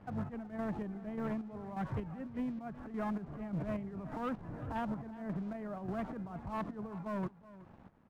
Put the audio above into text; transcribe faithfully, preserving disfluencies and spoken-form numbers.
African-American mayor in Little Rock. It didn't mean much to you on this campaign. You're the first African-American mayor elected by popular vote.